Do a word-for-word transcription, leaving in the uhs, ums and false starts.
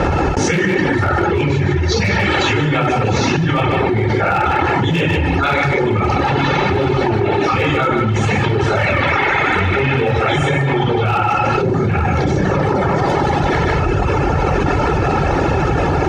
せんきゅうひゃくよんじゅういちねんじゅうがつの真珠湾攻撃からにねんにかげつ後には東京アメリカ軍に占領され、日本の敗戦の色が濃くなりました。